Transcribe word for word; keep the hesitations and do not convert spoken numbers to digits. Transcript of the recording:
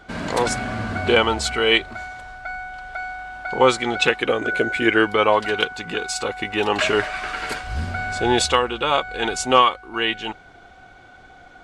I'll demonstrate. I was going to check it on the computer, but I'll get it to get stuck again, I'm sure. So then you start it up and it's not raging.